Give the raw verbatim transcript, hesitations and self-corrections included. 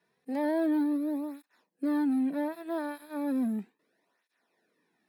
na na na na na na.